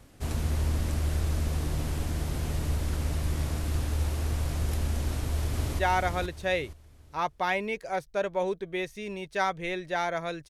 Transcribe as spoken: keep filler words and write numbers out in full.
जा रहल छै आ पानिक स्तर बहुत बेसी नीचाँ भेल जा रहल छै।